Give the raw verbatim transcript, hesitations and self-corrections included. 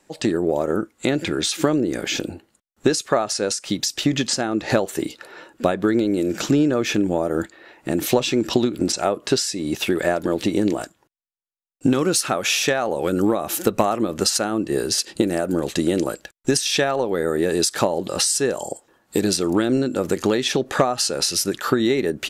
saltier water enters from the ocean. This process keeps Puget Sound healthy by bringing in clean ocean water and flushing pollutants out to sea through Admiralty Inlet. Notice how shallow and rough the bottom of the sound is in Admiralty Inlet. This shallow area is called a sill. It is a remnant of the glacial processes that created